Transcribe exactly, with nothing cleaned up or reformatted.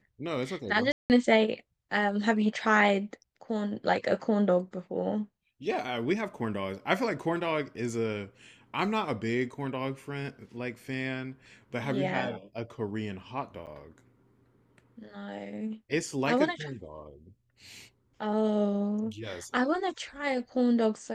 No, it's okay. Now, I'm Go. just gonna say, um, have you tried corn like a corn dog before? Yeah, uh, we have corn dogs. I feel like corn dog is a. I'm not a big corn dog friend like fan, but have you Yeah, had a Korean hot dog? no. It's I like a wanna try. corn dog. Oh, Yes. I wanna try a corn dog so